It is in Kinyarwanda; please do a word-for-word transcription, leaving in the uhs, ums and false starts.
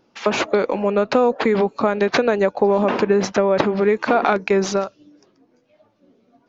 hafashwe umunota wo kwibuka ndetse na nyakubahwa perezida wa repubulika ageza